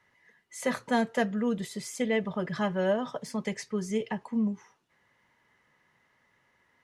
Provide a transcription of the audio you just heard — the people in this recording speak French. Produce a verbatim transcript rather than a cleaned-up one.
Certains tableaux de ce célèbre graveur sont exposés à Koumou.